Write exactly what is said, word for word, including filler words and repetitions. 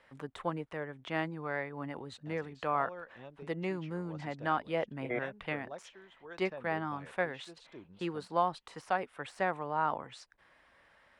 the twenty-third of January, when it was nearly dark, for the new moon had not yet made her appearance. Dick ran on first. He was lost to sight for several hours.